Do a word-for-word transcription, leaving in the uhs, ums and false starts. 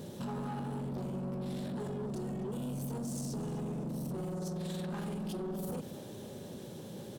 Underneath the surface, I can feel